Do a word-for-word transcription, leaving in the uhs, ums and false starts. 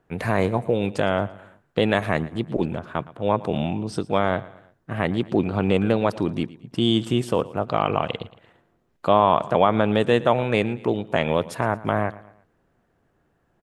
ารไทยก็คงจะเป็นอาหารญี่ปุ่นนะครับเพราะว่าผมรู้สึกว่าอาหารญี่ปุ่นเขาเน้นเรื่องวัตถุดิบที่ที่สดแล้วก็อร่อยก็แต่ว่ามันไม่ได้ต้องเน้นปรุงแต่งรสชาติมาก